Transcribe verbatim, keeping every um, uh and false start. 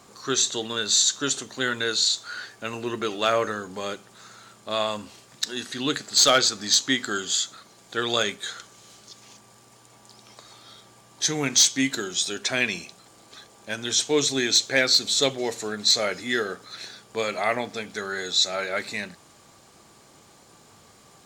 crystalness, crystal clearness, and a little bit louder. But um, if you look at the size of these speakers, they're like two inch speakers. They're tiny, and there's supposedly a passive subwoofer inside here, but I don't think there is. I, I can't